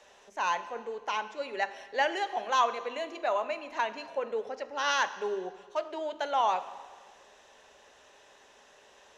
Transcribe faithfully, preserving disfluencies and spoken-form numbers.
สารคนดูตามช่วยอยู่แล้วแล้วเรื่องของเราเนี่ยเป็นเรื่องที่แบบว่าไม่มีทางที่คนดูเขาจะพลาดดูเขาดูตลอด